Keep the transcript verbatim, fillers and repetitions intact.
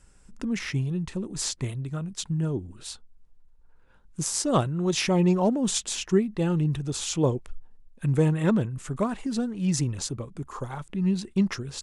the machine until it was standing on its nose. The sun was shining almost straight down into the slope, and Van Emmon forgot his uneasiness about the craft in his interest